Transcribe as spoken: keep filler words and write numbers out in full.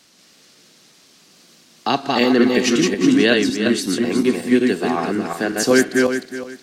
Ab einem bestimmten Wert müssen eingeführte Waren verzollt werden.